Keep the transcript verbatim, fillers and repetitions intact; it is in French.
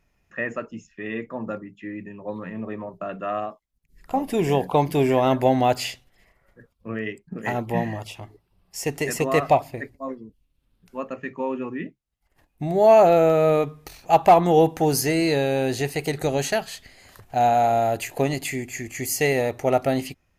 Très satisfait, comme d'habitude, une, rem- une remontada. Comme Donc, toujours, euh, comme toujours, un bon match. oui, Un oui. bon match, hein. C'était, Et c'était toi, t'as parfait. fait quoi aujourd'hui? Toi, t'as fait quoi aujourd'hui? Moi, euh, pff, à part me reposer, euh, j'ai fait quelques recherches. Euh, tu connais, tu, tu, tu sais, euh, pour la planification.